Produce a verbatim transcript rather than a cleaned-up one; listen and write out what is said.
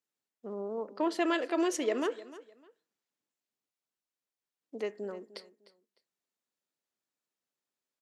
Oh, ¿cómo se llama? ¿Cómo se llama? Death Note.